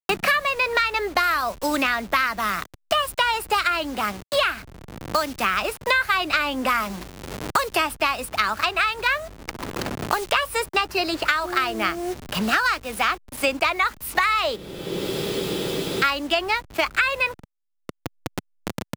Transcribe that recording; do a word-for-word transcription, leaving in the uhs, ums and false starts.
Willkommen in meinem Bau, Una und Baba. Das da ist der Eingang. Ja. Und da ist noch ein Eingang. Und das da ist auch ein Eingang. Und das ist natürlich auch einer. Genauer gesagt sind da noch zwei Eingänge für einen